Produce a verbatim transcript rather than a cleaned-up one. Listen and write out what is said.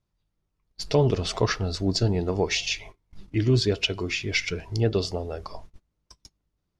Stąd rozkoszne złudzenie nowości, iluzja czegoś jeszcze niedoznanego.